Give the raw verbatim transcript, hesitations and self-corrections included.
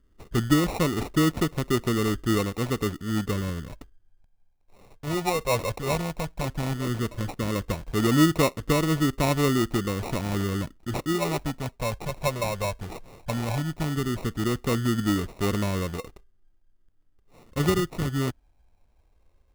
hogy gyorsan és költséghatékonyan épüljenek ezek az új galeriák. Ő volt az, aki arról a tervezőt használatát, hogy a munka a tervező távollétében se álljon le, és ő alapította a csaphadládát is, ami a hegyi-tengerészeti rétegzők díjas formája volt. ezerötszáz